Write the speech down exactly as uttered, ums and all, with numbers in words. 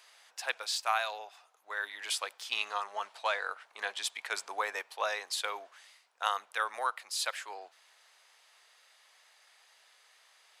type of style where you're just like keying on one player, you know, just because of the way they play. And so um, they're more conceptual